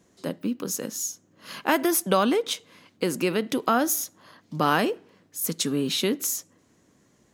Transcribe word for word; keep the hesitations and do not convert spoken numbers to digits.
that we possess. And this knowledge is given to us by situations,